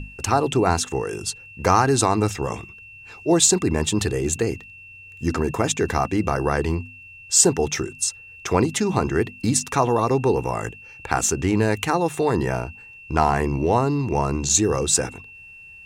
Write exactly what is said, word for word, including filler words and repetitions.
The title to ask for is God is on the Throne, or simply mention today's date. You can request your copy by writing Simple Truths, twenty-two hundred East Colorado Boulevard, Pasadena, California, nine one one zero seven.